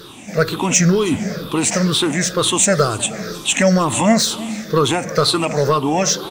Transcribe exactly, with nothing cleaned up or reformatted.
para que continue prestando serviço para a sociedade. Acho que é um avanço, o projeto que está sendo aprovado hoje.